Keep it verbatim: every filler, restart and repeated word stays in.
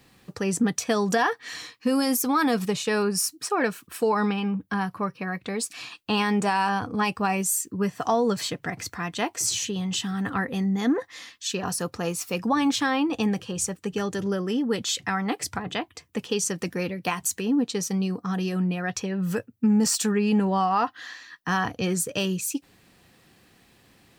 plays Matilda, who is one of the show's sort of four main uh, core characters. And uh, likewise, with all of Shipwreck's projects, she and Sean are in them. She also plays Fig Wineshine in The Case of the Gilded Lily, which our next project, The Case of the Greater Gatsby, which is a new audio narrative mystery noir, uh, is a sequel.